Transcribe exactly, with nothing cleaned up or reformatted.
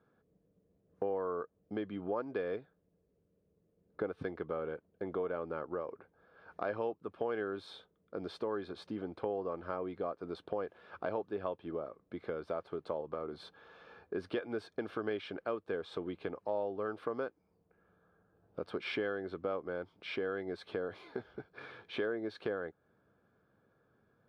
Or maybe one day, going to think about it and go down that road. I hope the pointers and the stories that Stephen told on how he got to this point, I hope they help you out, because that's what it's all about, is is getting this information out there so we can all learn from it. That's what sharing is about, man. Sharing is caring. Sharing is caring.